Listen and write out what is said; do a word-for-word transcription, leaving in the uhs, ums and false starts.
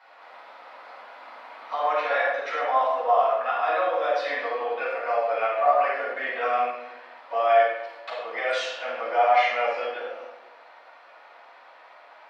how much I have to trim off the bottom. Now I know that seems a little difficult, and that probably could be done by a Bagash and Bagash method.